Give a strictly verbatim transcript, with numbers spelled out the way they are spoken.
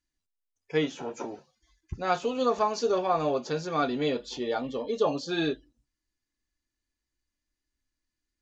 可以输出。那输出的方式的话呢，我程式码里面有写两种，一种是